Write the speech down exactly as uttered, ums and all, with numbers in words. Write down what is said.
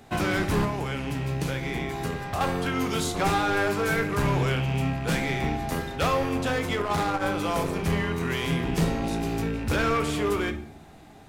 They're growing, Peggy, up to the sky. They're growing, Peggy. Don't take your eyes off the new dreams. They'll surely